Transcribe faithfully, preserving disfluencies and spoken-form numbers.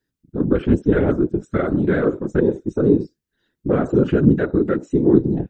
в большинстве развитых стран не гораздо посредством Союза, была совершенно не такой, как сегодня.